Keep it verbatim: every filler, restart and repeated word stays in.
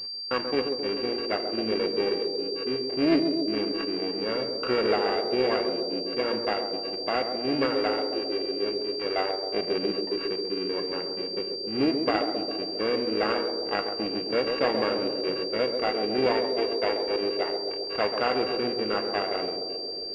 hampir sehingga menyelesaikan itu mestinya kelakuan yang participat malah yang setelah obelisco normatif nu participăm la activități sau manifestări care nu au fost autorizate sau care sunt în afara